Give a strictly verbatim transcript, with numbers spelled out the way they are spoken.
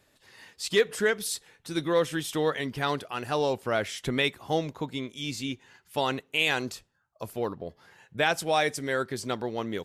Skip trips to the grocery store and count on HelloFresh to make home cooking easy, fun, and affordable. That's why it's America's number one meal